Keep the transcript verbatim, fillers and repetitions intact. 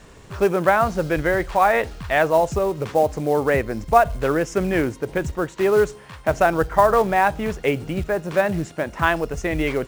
Cleveland Browns have been very quiet, as also the Baltimore Ravens. But there is some news. The Pittsburgh Steelers have signed Ricardo Matthews, a defensive end who spent time with the San Diego